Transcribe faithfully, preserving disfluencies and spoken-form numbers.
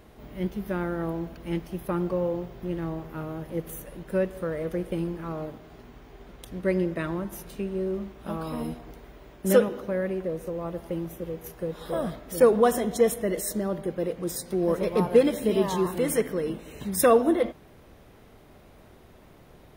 antiviral, antifungal, you know, uh, it's good for everything, uh, bringing balance to you. Okay. Um, mental so, clarity, there's a lot of things that it's good for. Huh. Yeah. So it wasn't just that it smelled good, but it was for, it, it benefited of, yeah. you physically. Mm-hmm. So I wanted